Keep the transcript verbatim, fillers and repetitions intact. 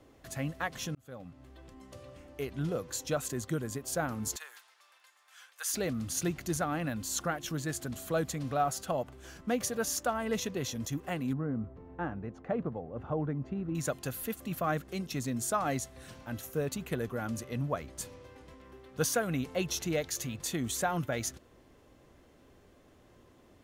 Octane action film. It looks just as good as it sounds too. The slim, sleek design and scratch-resistant floating glass top makes it a stylish addition to any room, and it's capable of holding T Vs up to fifty-five inches in size and thirty kilograms in weight. The Sony H T X T two sound base